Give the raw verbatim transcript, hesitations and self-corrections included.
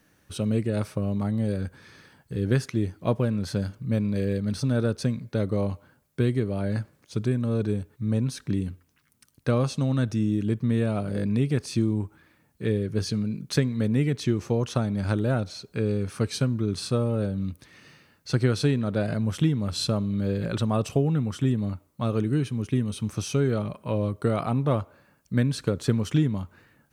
som ikke er for mange øh, vestlige oprindelse, men, øh, men sådan er der ting, der går begge veje, så det er noget af det menneskelige. Der er også nogle af de lidt mere øh, negative øh, hvad siger man, ting med negative fortegn, jeg har lært. Øh, for eksempel så, øh, så kan jeg jo se, når der er muslimer, som, øh, altså meget troende muslimer, meget religiøse muslimer, som forsøger at gøre andre mennesker til muslimer,